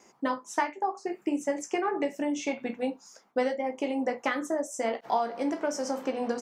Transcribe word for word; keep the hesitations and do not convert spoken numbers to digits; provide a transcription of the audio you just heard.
Now, cytotoxic T cells cannot differentiate between whether they are killing the cancerous cell or in the process of killing those